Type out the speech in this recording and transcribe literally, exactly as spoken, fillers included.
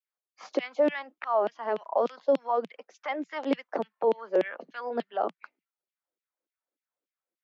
Stranger and Powers, I have also worked extensively with composer Phil Niblock.